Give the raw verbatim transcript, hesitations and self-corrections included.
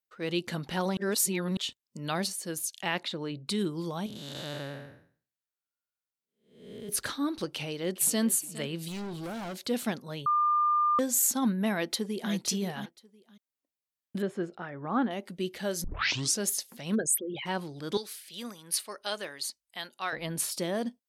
Pretty compelling research. Narcissists actually do like it. It's complicated since they view love differently. There is some merit to the idea. This is ironic because narcissists famously have little feelings for others and are instead